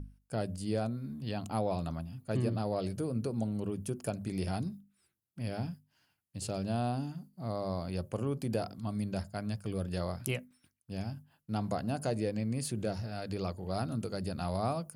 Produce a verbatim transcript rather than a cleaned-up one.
kajian yang awal namanya. Kajian hmm. awal itu untuk mengerucutkan pilihan, ya. Misalnya uh, ya perlu tidak memindahkannya ke luar Jawa. Yeah. Ya, nampaknya kajian ini sudah uh, dilakukan untuk kajian awal.